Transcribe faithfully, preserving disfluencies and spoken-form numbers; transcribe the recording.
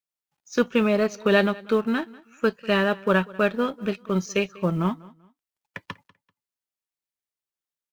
Su primera escuela nocturna fue creada por acuerdo del Consejo No.